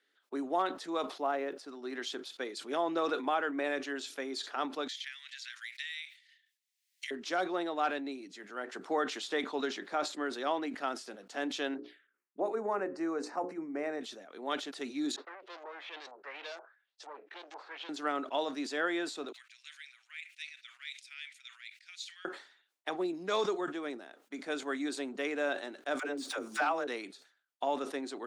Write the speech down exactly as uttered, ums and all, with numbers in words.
We want to apply it to the leadership space. We all know that modern managers face complex challenges every day. You're juggling a lot of needs. Your direct reports, your stakeholders, your customers, they all need constant attention. What we want to do is help you manage that. We want you to use information and data to make good decisions around all of these areas so that we're delivering the right thing at the right time for the right customer. And we know that we're doing that because we're using data and evidence to validate all the things that we're